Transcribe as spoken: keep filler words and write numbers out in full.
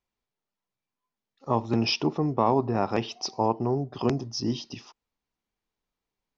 Auf den Stufenbau der Rechtsordnung gründet sich die